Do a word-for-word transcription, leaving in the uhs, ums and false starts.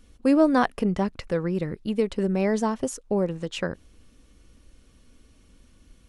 We will not conduct the reader either to the mayor's office or to the church.